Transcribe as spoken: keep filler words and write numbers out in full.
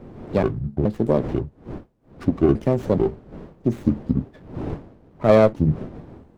Ya nasıl var ki? Çok erken sabah. Hissettim. Hayatım.